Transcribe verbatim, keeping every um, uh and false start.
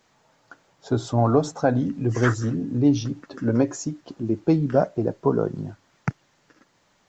Ce sont l'Australie, le Brésil, l'Égypte, le Mexique, les Pays-Bas et la Pologne.